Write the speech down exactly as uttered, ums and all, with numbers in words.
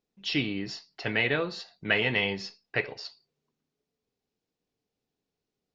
cheese, tomatoes, mayonnaise, pickles